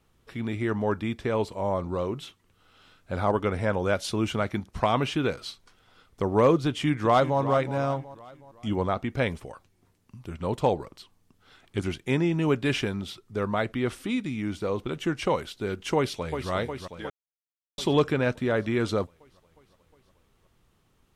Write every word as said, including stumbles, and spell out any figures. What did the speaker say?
Looking to hear more details on roads and how we're going to handle that solution, I can promise you this. The roads that you drive on right now, you will not be paying for. There's no toll roads. If there's any new additions, there might be a fee to use those, but it's your choice, the choice lanes, right? Also looking at the ideas of